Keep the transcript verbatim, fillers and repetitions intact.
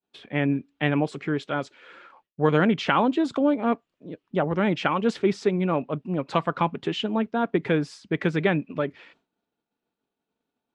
And and I'm also curious to ask, were there any challenges going up? y- Yeah, were there any challenges facing, you know, a you know tougher competition like that? Because because again, like